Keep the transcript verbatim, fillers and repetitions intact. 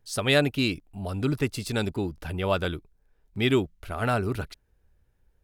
సమయానికి మందులు తెచ్చిచ్చినందుకు ధన్యవాదాలు. మీరు ప్రాణాలు రక్ష